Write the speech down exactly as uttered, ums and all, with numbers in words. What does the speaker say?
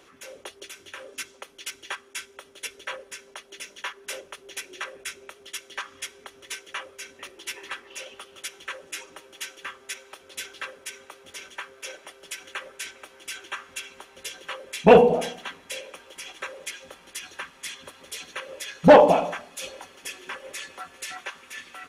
Volta! Volta!